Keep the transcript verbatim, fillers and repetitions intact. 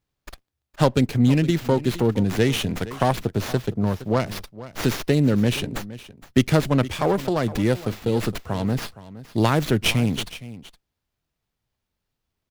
helping community-focused organizations across the Pacific Northwest sustain their missions. Because when a powerful idea fulfills its promise, lives are changed.